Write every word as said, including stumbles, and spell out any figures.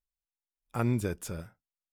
Ansätze